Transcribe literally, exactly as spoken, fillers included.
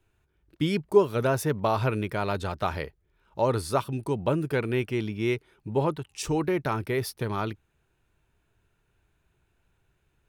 پیپ کو غدہ سے باہر نکالا جاتا ہے اور زخم کو بند کرنے کے لیے بہت چھوٹے ٹانکے استعمال